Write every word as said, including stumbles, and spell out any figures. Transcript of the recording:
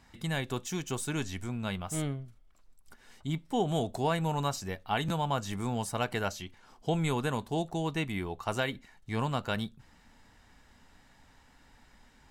できないと躊躇する自分がいます、うん、一方もう怖いものなしでありのまま自分をさらけ出し、本名での投稿デビューを飾り、世の中に